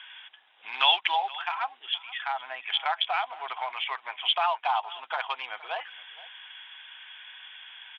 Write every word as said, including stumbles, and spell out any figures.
noodloop gaan. Dus die gaan in één keer strak staan. Er worden gewoon een soort van staalkabels en dan kan je gewoon niet meer bewegen.